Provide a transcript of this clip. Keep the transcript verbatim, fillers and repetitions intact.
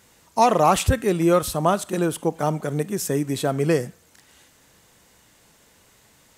और राष्ट्र के लिए और समाज के लिए उसको काम करने की सही दिशा मिले।